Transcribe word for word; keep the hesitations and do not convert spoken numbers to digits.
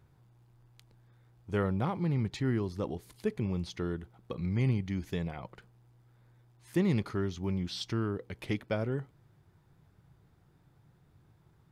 There are not many materials that will thicken when stirred, but many do thin out. Thinning occurs when you stir a cake batter,